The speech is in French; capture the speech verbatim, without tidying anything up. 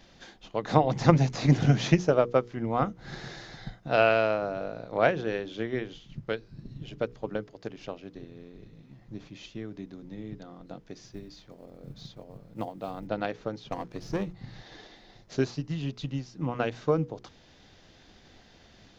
Je crois qu'en termes de technologie, ça va pas plus loin. Euh, ouais, j'ai j'ai- j'ai pas j'ai pas de problème pour télécharger des, des fichiers ou des données d'un d'un P C sur, euh, sur euh, non, d'un d'un iPhone sur un P C. Ceci dit, j'utilise mon iPhone pour